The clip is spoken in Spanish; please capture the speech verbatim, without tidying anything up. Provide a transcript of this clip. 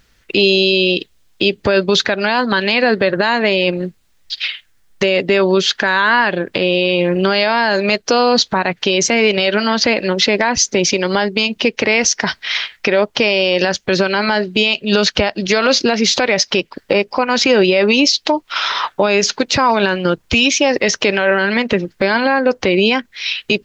y, y pues buscar nuevas maneras, ¿verdad? De, de, de buscar eh, nuevos métodos para que ese dinero no se, no se gaste, sino más bien que crezca. Creo que las personas más bien, los que yo los, las historias que he conocido y he visto o he escuchado en las noticias es que normalmente se pegan la lotería y